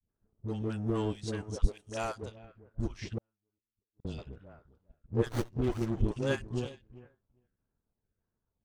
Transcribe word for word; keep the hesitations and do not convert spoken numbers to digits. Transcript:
come noi senza frittata, uscita nel cuore di legge